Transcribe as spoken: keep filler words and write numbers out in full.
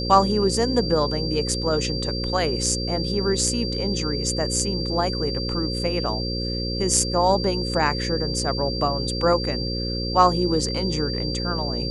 While he was in the building, the explosion took place, and he received injuries that seemed likely to prove fatal, his skull being fractured and several bones broken, while he was injured internally.